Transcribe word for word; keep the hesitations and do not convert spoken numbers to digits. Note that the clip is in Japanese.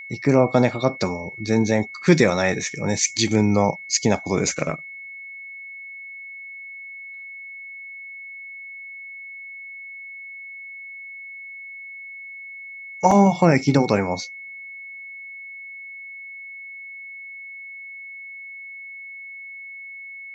いくらお金かかっても全然苦ではないですけどね。自分の好きなことですから。ああ、はい、聞いたことあります。